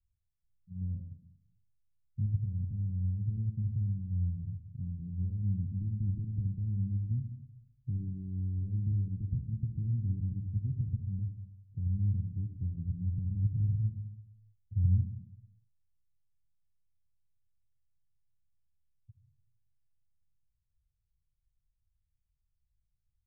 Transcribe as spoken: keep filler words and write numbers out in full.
مثلا اه انا عايز اقول لك مثلا آه، ان اللي هو جدي وجدك ده والناس دي ووالدي ووالدتك ممكن تلاقيهم بي- ما بيصرفوش الرقم ده، فاهمني؟ ربوك وعلموك وعملوا كل حاجة، فاهمني؟